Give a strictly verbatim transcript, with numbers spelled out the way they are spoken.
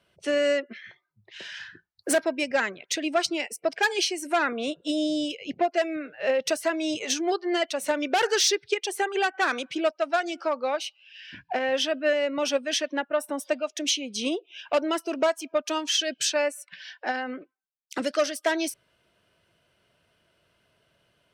zapobieganie, czyli właśnie spotkanie się z wami i, i potem czasami żmudne, czasami bardzo szybkie, czasami latami, pilotowanie kogoś, żeby może wyszedł na prostą z tego, w czym siedzi, od masturbacji począwszy przez um, wykorzystanie